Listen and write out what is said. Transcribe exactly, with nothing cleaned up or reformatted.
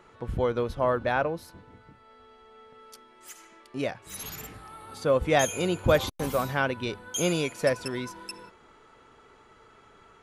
before those hard battles. Yeah. So if you have any questions on how to get any accessories,